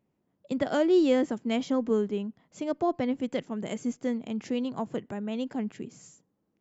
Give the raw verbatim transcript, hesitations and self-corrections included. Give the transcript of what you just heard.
in the early years of national building Singapore benefited from the assistance and training offered by many countries